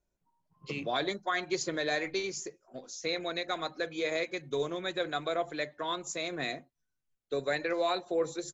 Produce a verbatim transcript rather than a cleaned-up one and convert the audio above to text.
boiling point की similarity same होने का मतलब यह है कि दोनों में जब नंबर ऑफ इलेक्ट्रॉन सेम है तो वैन डर वाल्स फोर्सेस